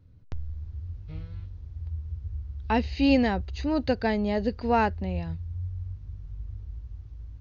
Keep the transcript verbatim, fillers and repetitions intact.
афина почему такая неадекватная